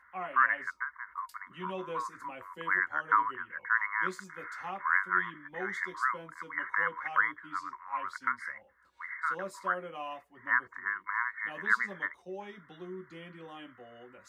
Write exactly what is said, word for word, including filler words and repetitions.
Alright guys, you know this, it's my favorite part of the video. This is the top three most expensive McCoy pottery pieces I've seen sold. So let's start it off with number three. Now this is a McCoy Blue Dandelion bowl that